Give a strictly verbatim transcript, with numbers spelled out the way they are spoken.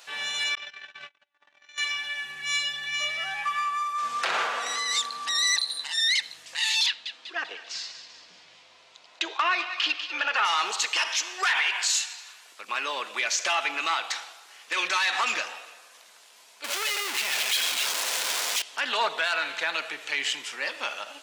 Rabbits? Do I keep men at arms to catch rabbits? But, my lord, we are starving them out. They will die of hunger. But will you, Captain? My Lord Baron cannot be patient forever.